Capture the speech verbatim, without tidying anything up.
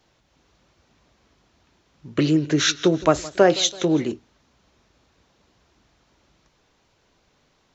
Блин, ты что, поставь что ли?